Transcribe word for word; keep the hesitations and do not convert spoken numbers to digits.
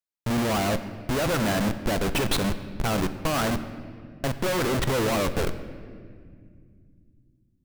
Meanwhile, the other men gathered gypsum, pounded fine, and throw it into a water hole.